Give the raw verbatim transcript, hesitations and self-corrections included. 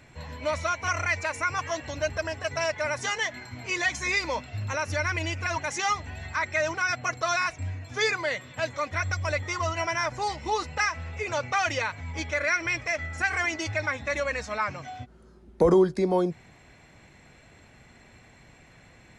Nosotros rechazamos contundentemente estas declaraciones y le exigimos a la señora ministra de Educación a que de una vez por todas firme el contrato colectivo de una manera justa y notoria y que realmente se reivindique el magisterio venezolano. Por último,